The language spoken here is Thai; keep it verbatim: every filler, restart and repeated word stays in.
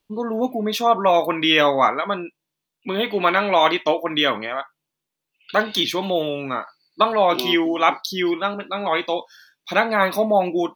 มึงก็รู้ว่ากูไม่ชอบรอคนเดียวอ่ะแล้วมันมึงให้กูมานั่งรอที่โต๊ะคนเดียวอย่างเงี้ยปะตั้งกี่ชั่วโมงอ่ะต้องรอคิวรับคิวนั่งนั่งรอที่โต๊ะพนักงานเขามองกู